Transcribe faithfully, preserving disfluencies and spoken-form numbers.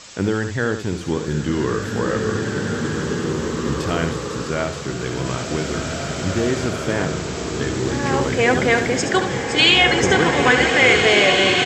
and their inheritance will endure forever. In times of disaster they will not wither. In days of famine they will enjoy. Ah, ok, ok, ok. Sí, como, sí, he visto como bailes de, de, de